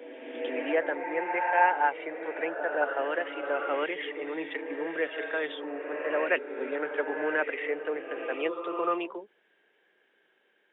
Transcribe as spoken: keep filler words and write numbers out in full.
y que hoy día también deja a ciento treinta trabajadoras y trabajadores en una incertidumbre acerca de su fuente laboral. Hoy día nuestra comuna presenta un estancamiento económico